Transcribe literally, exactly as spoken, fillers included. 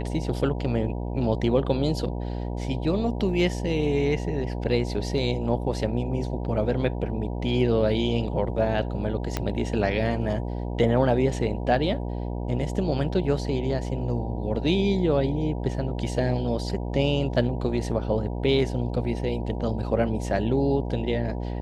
ejercicio, fue lo que me motivó al comienzo. Si yo no tuviese ese desprecio, ese enojo hacia mí mismo por haberme permitido ahí engordar, comer lo que se me diese la gana, tener una vida sedentaria, en este momento yo seguiría siendo gordillo, ahí pesando quizá unos setenta, nunca hubiese bajado de peso, nunca hubiese intentado mejorar mi salud, tendría